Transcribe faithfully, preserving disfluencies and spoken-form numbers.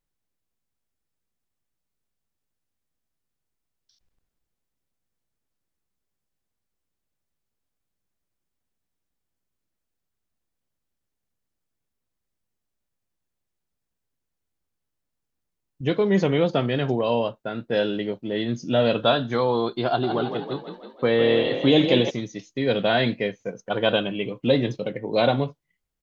Yo con mis amigos también he jugado bastante al League of Legends. La verdad, yo, y al igual que tú, fue, fui el que les insistí, ¿verdad?, en que se descargaran el League of Legends para que jugáramos.